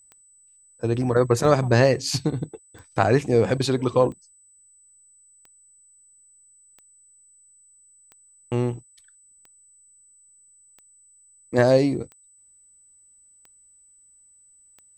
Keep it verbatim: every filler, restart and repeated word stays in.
رجلي مرعبه بس انا ما بحبهاش. انت عارفني ما بحبش رجلي خالص. امم. ايوه.